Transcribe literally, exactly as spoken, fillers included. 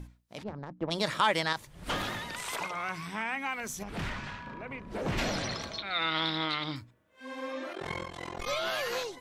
Maybe I'm not doing it hard enough. Uh, hang on a second. Let me... Uh...